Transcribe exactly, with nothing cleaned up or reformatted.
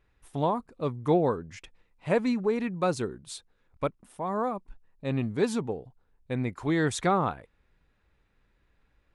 Flock of gorged, heavy-weighted buzzards, but far up and invisible in the queer sky.